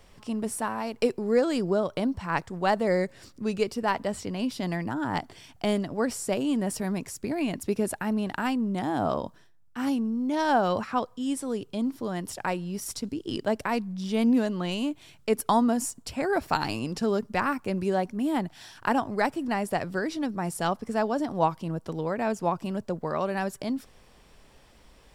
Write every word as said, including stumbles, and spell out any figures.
beside, it really will impact whether we get to that destination or not. And we're saying this from experience because I mean, I know, I know how easily influenced I used to be. Like I genuinely, it's almost terrifying to look back and be like, man, I don't recognize that version of myself because I wasn't walking with the Lord. I was walking with the world and I was in